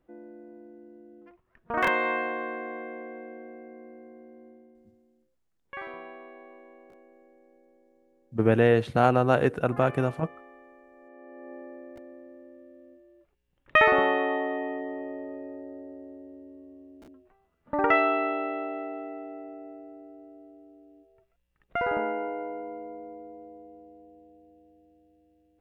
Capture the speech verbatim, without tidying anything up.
ببلاش، لا لا لا، اتقل بقى كده فك.